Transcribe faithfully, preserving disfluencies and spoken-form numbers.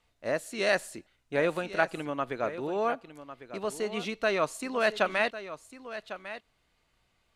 S S. E aí eu vou entrar aqui no meu navegador, aqui no meu navegador e você digita aí, ó, Silhouette America.